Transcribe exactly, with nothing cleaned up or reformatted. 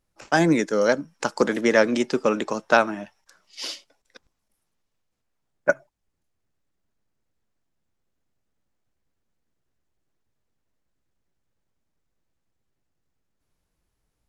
Ngapain gitu kan, takut dibilang gitu kalau di kota mah ya.